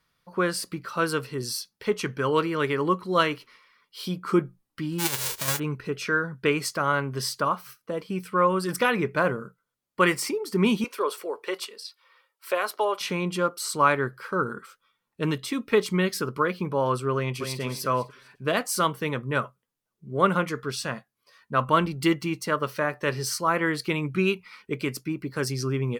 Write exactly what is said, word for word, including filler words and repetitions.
Lundqvist, because of his pitchability, like it looked like he could be a starting pitcher based on the stuff that he throws. It's got to get better, but it seems to me he throws four pitches: fastball, changeup, slider, curve. And the two pitch mix of the breaking ball is really interesting. interesting. So that's something of note, one hundred percent. Now, Bundy did detail the fact that his slider is getting beat. It gets beat because he's leaving it